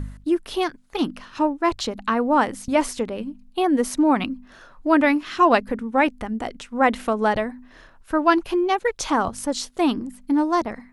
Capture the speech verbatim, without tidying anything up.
You can't think how wretched I was yesterday and this morning, wondering how I could write them that dreadful letter, for one can never tell such things in a letter.